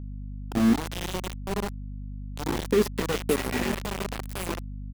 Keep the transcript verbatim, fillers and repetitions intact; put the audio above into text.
Não sei se vai ter